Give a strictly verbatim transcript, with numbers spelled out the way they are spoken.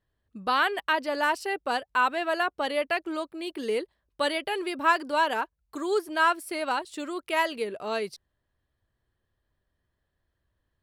बान्ह आ जलाशय पर आबय वला पर्यटकलोकनिक लेल पर्यटन विभाग द्वारा क्रूज नाव सेवा शुरू कयल गेल अछि।